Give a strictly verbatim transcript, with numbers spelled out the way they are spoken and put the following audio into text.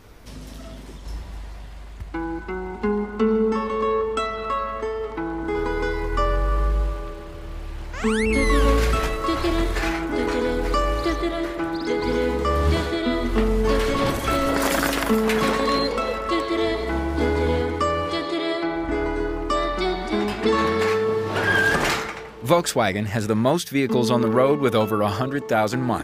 Volkswagen has the most vehicles on the road with over one hundred thousand miles.